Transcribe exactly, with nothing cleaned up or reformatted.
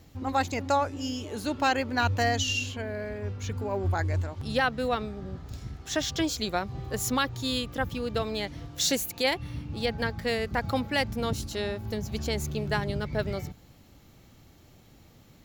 No właśnie to i zupa rybna też yy, przykuła uwagę trochę. Ja byłam przeszczęśliwa. Smaki trafiły do mnie wszystkie, jednak ta kompletność w tym zwycięskim daniu na pewno